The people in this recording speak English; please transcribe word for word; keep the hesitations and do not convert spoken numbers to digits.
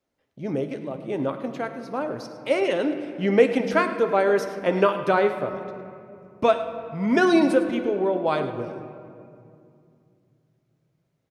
You may get lucky and not contract this virus. And you may contract the virus and not die from it. But millions of people worldwide will.